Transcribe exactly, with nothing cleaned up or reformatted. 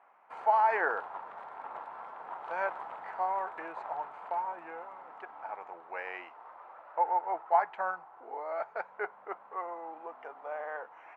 Fire! That car is on fire. Get out of the way. Oh, oh, oh, wide turn. Whoa, look at there.